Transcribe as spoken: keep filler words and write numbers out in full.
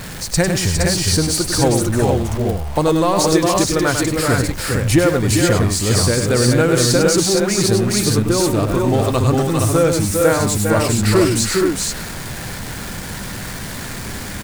Tensions since the Cold War. On a last-ditch diplomatic trip, Germany's Chancellor says there are no sensible reasons for the build-up of more than one hundred thirty thousand Russian troops.